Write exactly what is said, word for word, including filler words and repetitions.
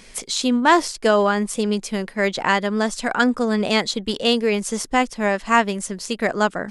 She must go on seeming to encourage Adam, lest her uncle and aunt should be angry and suspect her of having some secret lover.